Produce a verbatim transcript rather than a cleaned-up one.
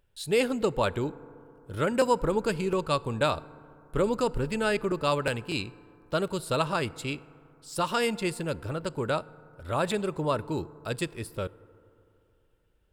స్నేహంతో పాటు, రెండవ ప్రముఖ హీరో కాకుండా ప్రముఖ ప్రతినాయకుడు కావడానికి తనకు సలహా ఇచ్చి, సహాయం చేసిన ఘనత కూడా రాజేంద్ర కుమార్కు అజిత్ ఇస్తారు.